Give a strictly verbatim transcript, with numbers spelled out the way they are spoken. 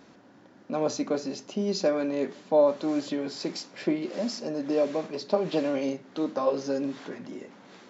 Number sequence is T seven eight four two zero six three S and the date of birth is twelve January two thousand twenty eight.